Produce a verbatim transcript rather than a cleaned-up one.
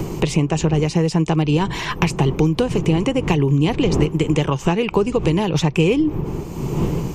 Presidenta Soraya Sáez de Santamaría, hasta el punto efectivamente de calumniarles, de, de, de rozar el Código Penal. O sea que él